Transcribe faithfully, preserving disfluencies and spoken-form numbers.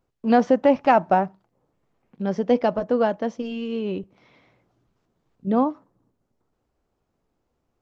No se te escapa, no se te escapa tu gata así, ¿no?